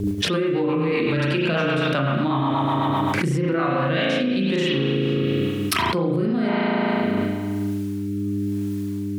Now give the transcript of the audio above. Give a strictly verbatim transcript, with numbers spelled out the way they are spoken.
Йшли вороги, батьки кажуть, там, мама, зібрали речі і пішли. То ви маєте